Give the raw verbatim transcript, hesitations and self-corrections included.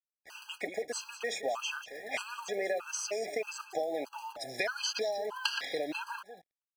You can put this in the dishwasher. It's made out of the same thing as bowling. It's very strong. It'll never